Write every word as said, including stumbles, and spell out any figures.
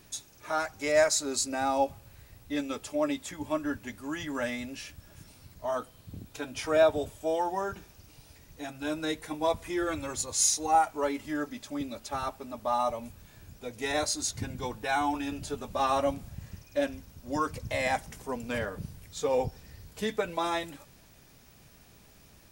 hot gases now in the twenty-two hundred degree range are can travel forward, and then they come up here, and there's a slot right here between the top and the bottom. The gases can go down into the bottom and work aft from there. So keep in mind,